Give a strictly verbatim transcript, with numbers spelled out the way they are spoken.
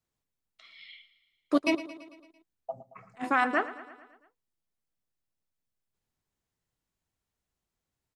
Bugün efendim